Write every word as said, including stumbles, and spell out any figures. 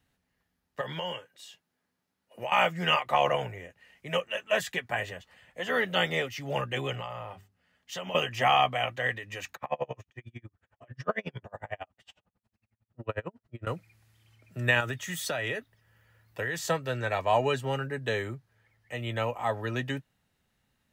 For months. Why have you not caught on yet? You know, let, let's get past this. Is there anything else you want to do in life? Some other job out there that just calls to you a dream, perhaps? Well, you know, now that you say it, there is something that I've always wanted to do. And, you know, I really do